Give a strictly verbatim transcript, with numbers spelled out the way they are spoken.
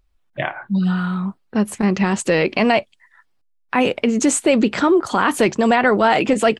Yeah. Wow. That's fantastic. And I, I just, they become classics no matter what. Because like